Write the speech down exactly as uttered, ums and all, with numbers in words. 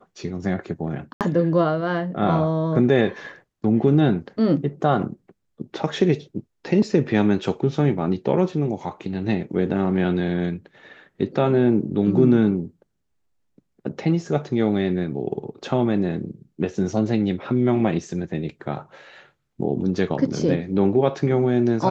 지금 생각해보면. 아, 농구화만? 아, 어, 근데 농구는 응, 일단 확실히 테니스에 비하면 접근성이 많이 떨어지는 것 같기는 해. 왜냐하면은 일단은 응, 농구는 테니스 같은 경우에는 뭐 처음에는 레슨 선생님 한 명만 있으면 되니까 뭐 문제가 없는데 그치. 농구 같은 경우에는